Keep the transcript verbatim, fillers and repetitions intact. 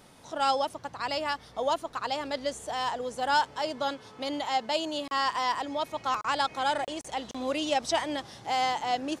أخرى وافقت عليها أو وافق عليها مجلس الوزراء، أيضا من بينها الموافقة على قرار رئيس الجمهورية بشأن